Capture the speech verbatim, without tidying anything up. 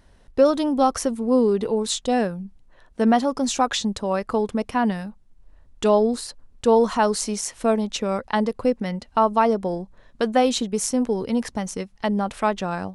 Building blocks of wood or stone, the metal construction toy called Meccano. Dolls, doll houses, furniture, and equipment are valuable, but they should be simple, inexpensive, and not fragile.